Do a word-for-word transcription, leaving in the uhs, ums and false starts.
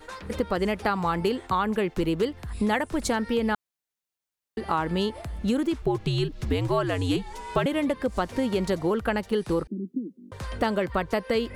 இரண்டாயிரத்து பதினெட்டாம் ஆண்டில் ஆண்கள் பிரிவில் நடப்பு சாம்பியனான ஆர்மி இறுதிப் போட்டியில் பெங்கால் அணியை பன்னிரண்டுக்கு பத்து என்ற கோல் கணக்கில் தோற்கடித்து தங்கள் பட்டத்தை